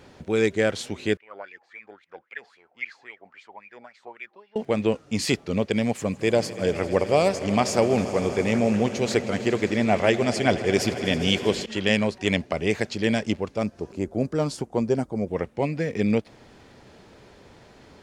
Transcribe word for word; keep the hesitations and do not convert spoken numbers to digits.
puede quedar sujeto a la elección del, del preso, irse o cumplir su condena, y sobre todo cuando, insisto, no tenemos fronteras eh, resguardadas, y más aún cuando tenemos muchos extranjeros que tienen arraigo nacional, es decir, tienen hijos chilenos, tienen parejas chilenas, y por tanto que cumplan sus condenas como corresponde en nuestro